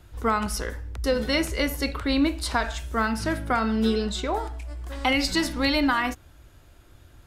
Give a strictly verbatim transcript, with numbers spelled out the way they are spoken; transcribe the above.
bronzer. So this is the Creamy Touch bronzer from Nilens Jord, and it's just really nice.